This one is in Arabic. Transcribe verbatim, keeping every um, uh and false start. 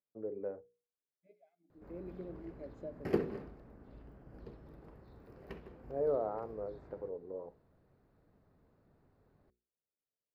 الحمد لله. ايه يا عم، كنت قايل لي كده ان انت هتسافر وكده. ايوه يا عم، عايز اسافر والله.